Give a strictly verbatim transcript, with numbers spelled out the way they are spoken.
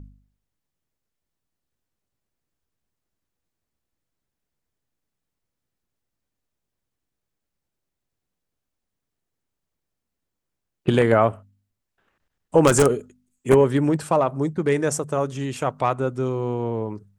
Que legal. Oh, mas eu, eu ouvi muito falar muito bem dessa tal de Chapada do